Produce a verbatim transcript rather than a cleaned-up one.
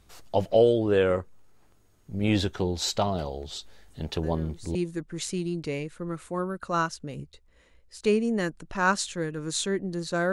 of all their musical styles into one. I received the preceding day from a former classmate, stating that the pastorate of a certain desire